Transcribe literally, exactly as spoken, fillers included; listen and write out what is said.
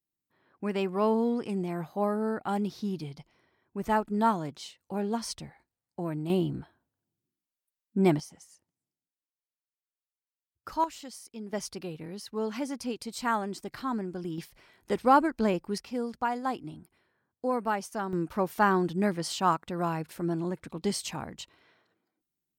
where they roll in their horror unheeded, without knowledge or luster or name. Nemesis. Cautious investigators will hesitate to challenge the common belief that Robert Blake was killed by lightning, or by some profound nervous shock derived from an electrical discharge.